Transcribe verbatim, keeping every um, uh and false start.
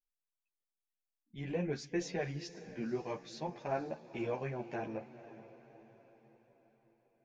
Il est le spécialiste de l'Europe centrale et orientale.